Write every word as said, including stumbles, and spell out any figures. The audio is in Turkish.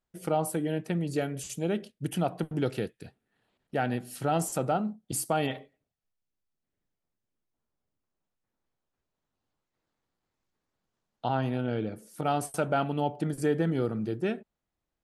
Fransa yönetemeyeceğini düşünerek bütün hattı bloke etti. Yani Fransa'dan İspanya aynen öyle. Fransa ben bunu optimize edemiyorum dedi.